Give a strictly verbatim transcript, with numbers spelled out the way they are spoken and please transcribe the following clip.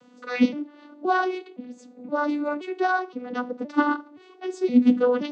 Three, one, one, you wrote your document up at the top, and so you can go in